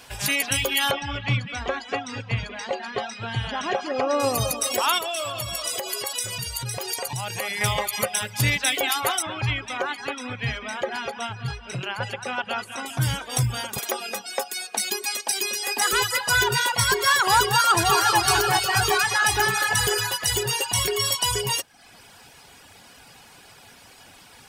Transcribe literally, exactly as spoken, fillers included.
चिड़िया मुरी बात उड़े वाला बा साचो आओ अरे अपना चिड़िया मुरी बात उड़े वाला बा रात का रसना हो महल रात का राजा होगा हो